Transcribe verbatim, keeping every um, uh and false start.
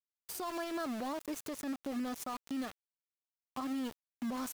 समयमा bus station पुग्न सकिनँ अनि बस